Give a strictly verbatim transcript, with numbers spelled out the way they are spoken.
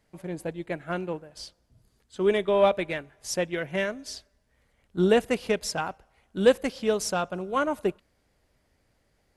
confidence that you can handle this. So we're going to go up again. Set your hands, lift the hips up, lift the heels up, and one of the